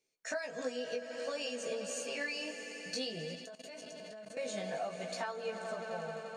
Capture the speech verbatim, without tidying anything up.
Currently, it plays in Serie D, the fifth division of Italian football.